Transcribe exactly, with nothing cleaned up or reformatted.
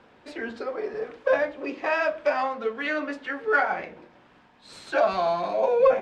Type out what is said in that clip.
Sir, so in fact, we have found the real Mister Fry. So...